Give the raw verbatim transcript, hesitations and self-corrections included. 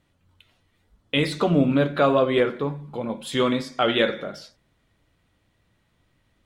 Es como un mercado abierto con opciones abiertas.